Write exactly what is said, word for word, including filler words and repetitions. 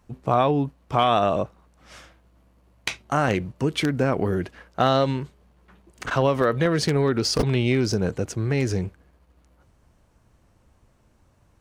Paupa. I butchered that word. Um, however, I've never seen a word with so many U's in it. That's amazing.